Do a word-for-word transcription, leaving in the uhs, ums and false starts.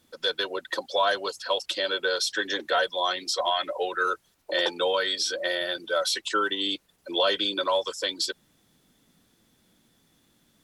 that it would comply with Health Canada stringent guidelines on odor and noise and uh, security and lighting and all the things that